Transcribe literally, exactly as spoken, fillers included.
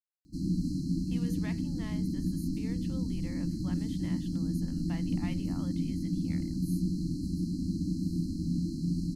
He was recognized as the spiritual leader of Flemish nationalism by the ideology's adherents.